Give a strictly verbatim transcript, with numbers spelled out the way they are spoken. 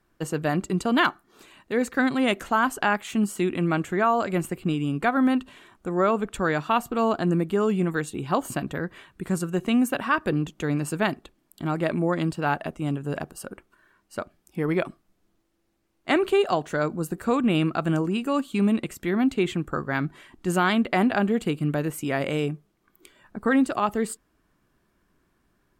this event until now. There is currently a class action suit in Montreal against the Canadian government, the Royal Victoria Hospital, and the McGill University Health Centre because of the things that happened during this event. And I'll get more into that at the end of the episode. So, here we go. M K Ultra was the code name of an illegal human experimentation program designed and undertaken by the C I A. According to authors